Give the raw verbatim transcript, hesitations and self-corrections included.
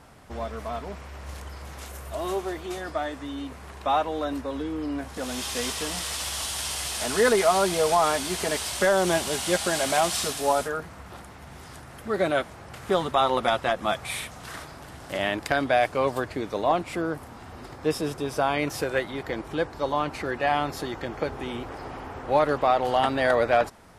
water bottle. Over here by the bottle and balloon filling station. And really all you want, you can experiment with different amounts of water. We're going to fill the bottle about that much. And come back over to the launcher. This is designed so that you can flip the launcher down so you can put the water bottle on there without